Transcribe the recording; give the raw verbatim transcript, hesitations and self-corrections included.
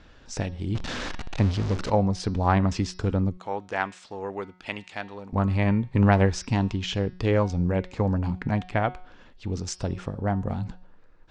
said he, and he looked almost sublime as he stood on the cold, damp floor with a penny candle in one hand, in rather scanty shirt tails and red Kilmarnock nightcap. He was a study for a Rembrandt.